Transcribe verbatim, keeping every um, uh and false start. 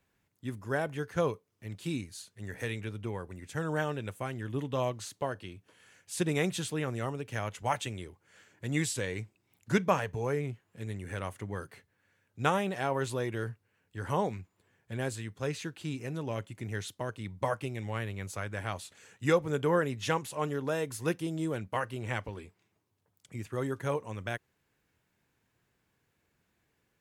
You've grabbed your coat and keys, and you're heading to the door when you turn around and to find your little dog, Sparky, sitting anxiously on the arm of the couch watching you. And you say, "Goodbye, boy," and then you head off to work. Nine hours later, you're home. And as you place your key in the lock, you can hear Sparky barking and whining inside the house. You open the door and he jumps on your legs, licking you and barking happily. You throw your coat on the back